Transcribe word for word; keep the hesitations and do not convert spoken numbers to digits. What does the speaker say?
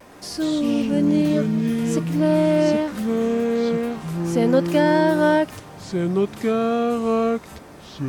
Souvenir, c'est clair. C'est notre caractère. C'est notre caractère.